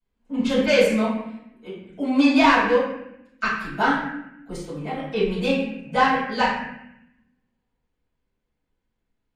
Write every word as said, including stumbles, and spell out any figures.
Un centesimo? Un miliardo? A chi va questo miliardo? E mi devi dare la